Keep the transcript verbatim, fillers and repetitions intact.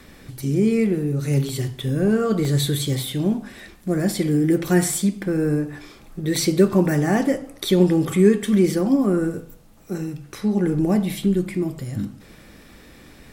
Le réalisateur, des associations. Voilà, c'est le, le principe euh, de ces docs en balade qui ont donc lieu tous les ans euh, euh, pour le mois du film documentaire.